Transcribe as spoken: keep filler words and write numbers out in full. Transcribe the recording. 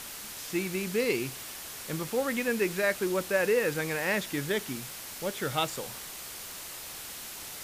C V B. And before we get into exactly what that is, I'm going to ask you, Vicki, what's your hustle?